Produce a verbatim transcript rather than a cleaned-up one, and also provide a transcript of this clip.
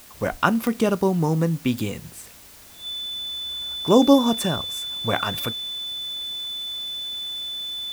where unforgettable moment begins. Global Hotels, where unforgettable